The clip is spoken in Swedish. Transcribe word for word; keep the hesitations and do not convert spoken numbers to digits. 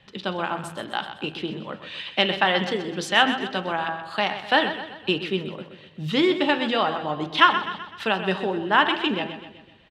utav våra anställda är kvinnor. Eller färre än tio procent utav våra chefer är kvinnor. Vi behöver göra vad vi kan för att behålla den kvinnliga